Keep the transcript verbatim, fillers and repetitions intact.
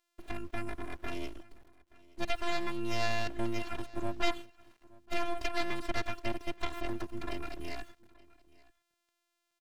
dengan pengerti. Jika memangnya dunia harus berubah, ya mungkin memang sudah takdir kita untuk menerimanya.